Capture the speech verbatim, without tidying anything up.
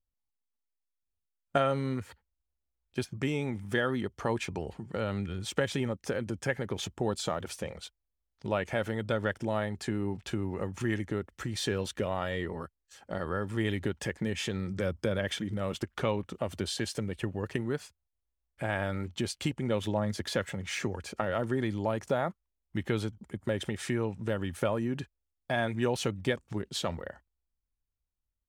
Um, just being very approachable, um, especially in the, te- the technical support side of things, like having a direct line to to a really good pre-sales guy or a, a really good technician that that actually knows the code of the system that you're working with, and just keeping those lines exceptionally short. I, I really like that because it, it makes me feel very valued, and we also get wi- somewhere.